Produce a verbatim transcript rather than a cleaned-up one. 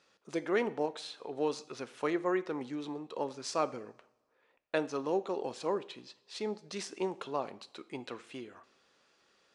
The Green Box was the favorite amusement of the suburb, and the local authorities seemed disinclined to interfere.